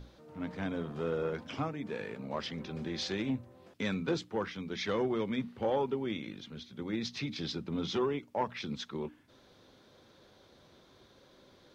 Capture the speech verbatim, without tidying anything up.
on a kind of uh, cloudy day in Washington, D C In this portion of the show, we'll meet Paul DeWeese. Mister DeWeese teaches at the Missouri Auction School.